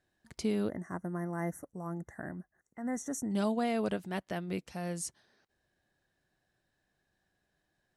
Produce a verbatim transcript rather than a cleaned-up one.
to and have in my life long term. And there's just no way I would have met them because